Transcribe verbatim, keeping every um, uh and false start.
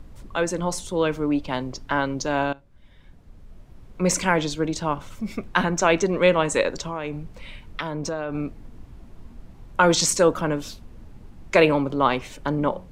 I was in hospital over a weekend, and uh, miscarriage is really tough, and I didn't realise it at the time, and um, I was just still kind of getting on with life and not